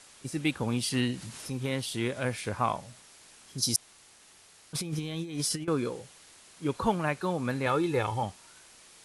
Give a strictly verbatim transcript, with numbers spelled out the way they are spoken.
伊思碧孔医师，今天十月二十号，星期四，相信今天叶医师又有有空来跟我们聊一聊吼。